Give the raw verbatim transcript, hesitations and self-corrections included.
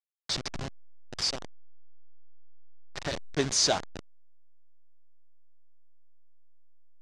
pensare